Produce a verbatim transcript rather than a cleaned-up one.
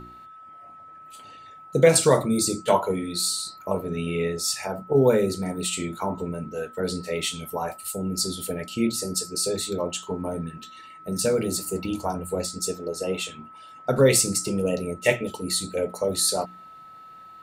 The best rock music docus over the years have always managed to complement the presentation of live performances with an acute sense of the sociological moment, and so it is with the decline of Western civilization, a bracing, stimulating and technically superb close-up